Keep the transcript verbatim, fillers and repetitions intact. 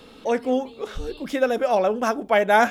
โอ้ยกูกูคิดอะไรไม่ออกแล้วมึงพากูไปนะ